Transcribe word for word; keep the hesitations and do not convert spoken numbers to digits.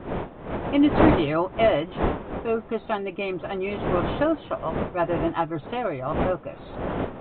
In this review, Edge focused on the game's unusual social rather than adversarial focus.